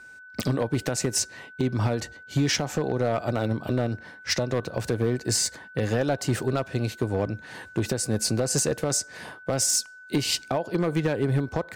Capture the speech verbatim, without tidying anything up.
Und ob ich das jetzt eben halt hier schaffe oder an einem anderen Standort auf der Welt, ist relativ unabhängig geworden durch das Netz. Und das ist etwas, was ich auch immer wieder im Podcast